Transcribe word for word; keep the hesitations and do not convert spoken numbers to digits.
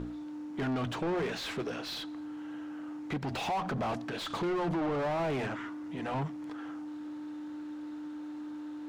You're notorious for this. People talk about this. Clear over where I am, you know.